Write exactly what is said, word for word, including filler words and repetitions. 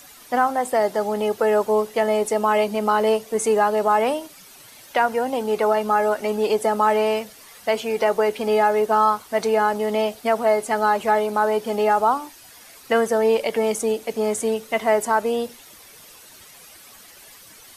၂၀၂၃ခုနှစ်ပွဲတော်ကိုပြန်လည်ကျင်းပတဲ့နှစ်မှာလည်းသူစီကားခဲ့ပါတယ်။တောင်ပြောနယ်မြေတဝိုက်မှာတော့နေမြေအေးချမ်းပါတယ်။လက်ရှိတိုက်ပွဲဖြစ်နေတာတွေကမတရားမျိုးနဲ့မြောက်ဘက်ခြမ်းကရွာတွေမှာပဲဖြစ်နေတာပါ။လုံခြုံရေးအတွင်းစီအပြင်စီနှစ်ထပ်ချပြီး